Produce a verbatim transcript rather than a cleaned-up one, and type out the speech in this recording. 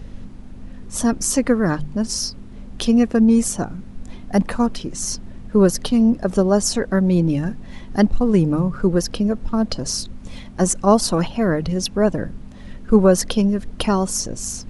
Sampsigeratnus, king of Emesa, and Cotys, who was king of the Lesser Armenia, and Polemo, who was king of Pontus, as also Herod his brother, who was king of Chalcis.